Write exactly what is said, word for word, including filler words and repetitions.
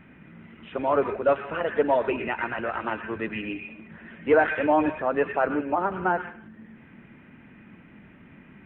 شما رو به خدا فرق ما بین عمل و عمل رو ببینید. یه وقت امام صادق فرمود محمد